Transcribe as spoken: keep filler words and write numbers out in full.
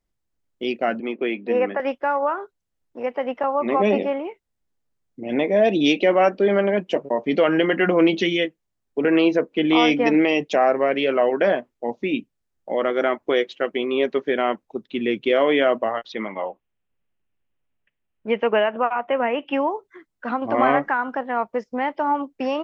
एक आदमी को एक दिन ये में। तरीका हुआ, ये तरीका हुआ मैंने कॉफी के कहा लिए। मैंने कहा यार ये क्या बात हुई, मैंने कहा कॉफी तो अनलिमिटेड होनी चाहिए। बोले नहीं, सबके लिए और एक क्या। दिन में चार बार ही अलाउड है कॉफी। और अगर आपको एक्स्ट्रा पीनी है तो फिर आप खुद की लेके आओ या बाहर से मंगाओ। ये तो गलत बात है भाई, क्यों। हम तुम्हारा हाँ। काम कर रहे हैं ऑफिस में तो हम पियेंगे